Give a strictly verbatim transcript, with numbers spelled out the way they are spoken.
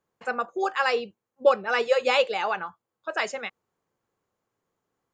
จะมาพูดอะไรบ่นอะไรเยอะแยะอีกแล้วอะเนาะเข้าใจใช่ไหม